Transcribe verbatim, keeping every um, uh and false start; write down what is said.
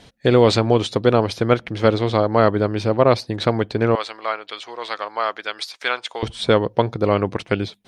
Eluase moodustab enamasti märkimisväärse osa majapidamise varast ning samuti on eluasemelaenudel suur osakaal majapidamiste finantskohustuse ja pankade laenuportfellis.